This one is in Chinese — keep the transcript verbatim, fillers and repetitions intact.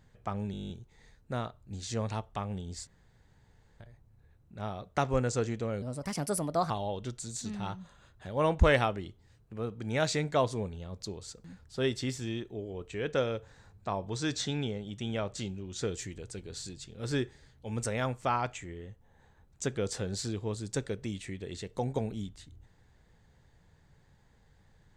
帮你，那你希望他帮你，那大部分的社区都会说他想做什么都好，我就支持他，嗯、我都配合你，不，你要先告诉我你要做什么。所以其实我觉得倒不是青年一定要进入社区的这个事情，而是我们怎样发掘这个城市或是这个地区的一些公共议题。